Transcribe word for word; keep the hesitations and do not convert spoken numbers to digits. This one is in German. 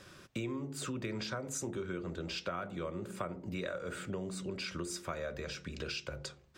Im zu den Schanzen gehörenden Stadion fanden die Eröffnungs- und Schlussfeier der Spiele statt.